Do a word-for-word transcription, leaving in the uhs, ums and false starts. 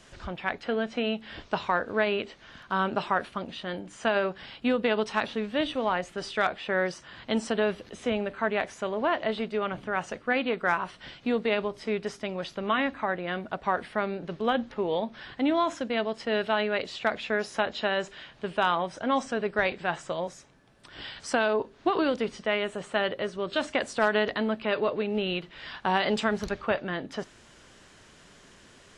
contractility, the heart rate, um, the heart function. So you'll be able to actually visualize the structures instead of seeing the cardiac silhouette as you do on a thoracic radiograph. You'll be able to distinguish the myocardium apart from the blood pool, and you'll also be able to evaluate structures such as the valves and also the great vessels. So what we will do today, as I said, is we'll just get started and look at what we need uh, in terms of equipment to